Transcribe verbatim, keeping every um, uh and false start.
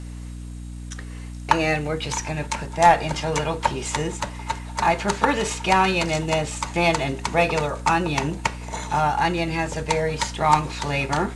And we're just going to put that into little pieces. I prefer the scallion in this than a regular onion. Uh, onion has a very strong flavor.